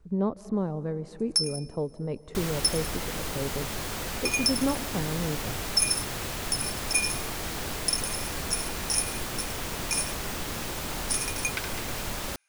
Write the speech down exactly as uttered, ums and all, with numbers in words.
did not smile very sweetly when told to make two more places at the table, but she did not frown either.